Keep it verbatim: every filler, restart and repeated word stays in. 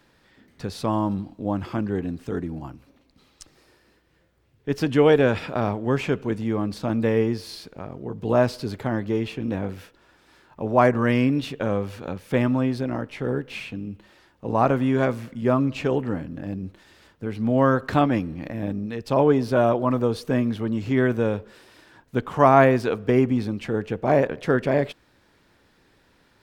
to Psalm one thirty-one. It's a joy to uh, worship with you on Sundays. Uh, we're blessed as a congregation to have a wide range of uh, families in our church, and a lot of you have young children, and there's more coming. And it's always uh, one of those things when you hear the the cries of babies in church. If I at church, I actually